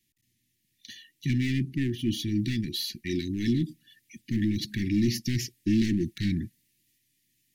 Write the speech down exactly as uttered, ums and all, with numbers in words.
llamado por sus soldados, el abuelo, y por los carlistas Lebucano.